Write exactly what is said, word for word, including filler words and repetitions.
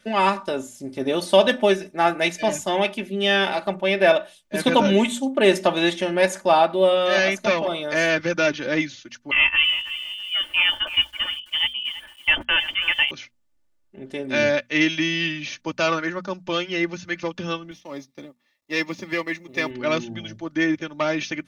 com Arthas, entendeu? Só depois, na, na É, expansão, é que vinha a campanha dela. Por é isso que eu tô verdade. muito surpreso. Talvez eles tenham mesclado a- É, as então, campanhas. é verdade, é isso. Tipo, Entendi. é, eles botaram na mesma campanha e aí você meio que vai alternando missões, entendeu? E aí você vê ao mesmo tempo ela subindo de Hum, poder e tendo mais segui-